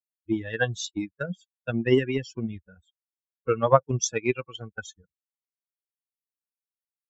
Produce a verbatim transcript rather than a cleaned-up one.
la majoria eren xiïtes, també hi havia sunnites, però no va aconseguir representació.